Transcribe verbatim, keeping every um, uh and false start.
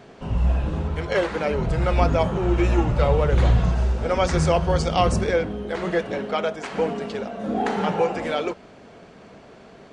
Him helping a youth, no matter who the youth or whatever. You know what I say, so a person asks for help, then we get help, because that is bounty killer. And bounty killer, look.